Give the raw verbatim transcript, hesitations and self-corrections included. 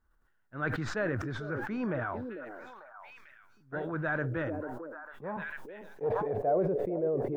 And like you said, if this was a female, what would that have been? Yeah. If, if that was a female and people